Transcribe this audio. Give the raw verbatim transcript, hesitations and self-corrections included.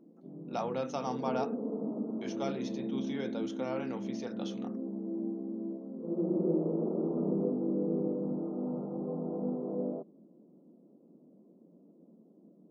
Lauratza ganbara, euskal instituzio eta euskararen ofizialtasuna.